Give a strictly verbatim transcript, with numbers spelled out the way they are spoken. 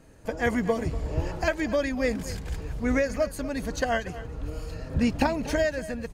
For everybody. Everybody wins. We raise lots of money for charity. The town traders and the